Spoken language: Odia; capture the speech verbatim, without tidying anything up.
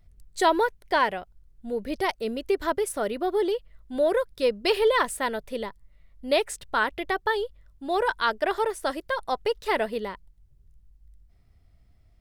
ଚମତ୍କାର! ମୁଭିଟା ଏମିତି ଭାବେ ସରିବ ବୋଲି ମୋର କେବେ ହେଲେ ଆଶା ନଥିଲା । ନେକ୍ସଟ୍ ପାର୍ଟ୍‌ଟା ପାଇଁ ମୋର ଆଗ୍ରହର ସହିତ ଅପେକ୍ଷା ରହିଲା ।